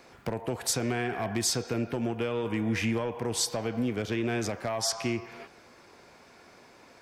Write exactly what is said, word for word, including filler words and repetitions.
Proto chceme, aby se tento model využíval pro stavební veřejné zakázky